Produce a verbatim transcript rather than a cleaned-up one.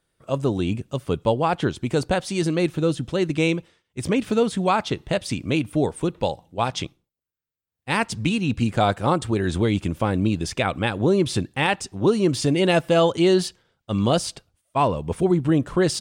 of the League of Football Watchers, because Pepsi isn't made for those who play the game. It's made for those who watch it. Pepsi, made for football watching. At B D Peacock on Twitter is where you can find me, the scout, Matt Williamson. At Williamson N F L is a must follow. Before we bring Chris